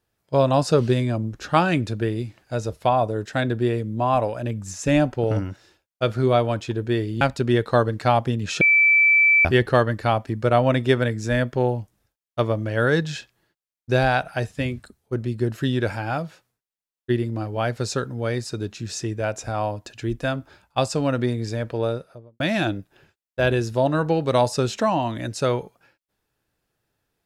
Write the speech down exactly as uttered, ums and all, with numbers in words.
Well, and also being, um, trying to be, as a father, trying to be a model, an example mm. of who I want you to be. You have to be a carbon copy, and you should be a carbon copy. But I want to give an example of a marriage that I think would be good for you to have, treating my wife a certain way so that you see that's how to treat them. I also want to be an example of, of a man that is vulnerable but also strong. And so